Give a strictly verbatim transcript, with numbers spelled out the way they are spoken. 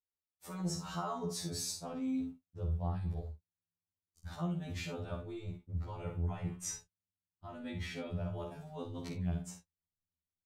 Friends, how to study the Bible. How to make sure that we got it right. How to make sure that whatever we're looking at,